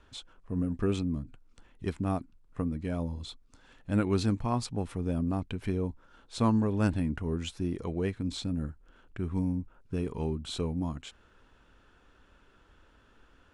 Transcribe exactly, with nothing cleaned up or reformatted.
from imprisonment, if not from the gallows, and it was impossible for them not to feel some relenting towards the awakened sinner to whom they owed so much.